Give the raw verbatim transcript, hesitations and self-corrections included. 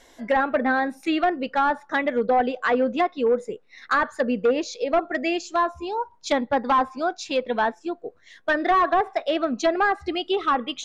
ग्राम प्रधान सीवन विकास खंड रुदौली अयोध्या की ओर से आप सभी देश एवं प्रदेशवासियों, जनपद वासियों, क्षेत्रवासियों को पंद्रह अगस्त एवं जन्माष्टमी की हार्दिक